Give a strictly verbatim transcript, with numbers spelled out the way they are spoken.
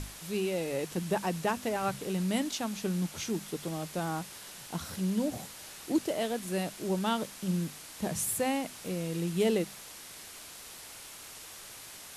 הדת היה רק אלמנט שם של נוקשות, זאת אומרת, החינוך, הוא תיאר את זה, הוא אמר, אם תעשה לילד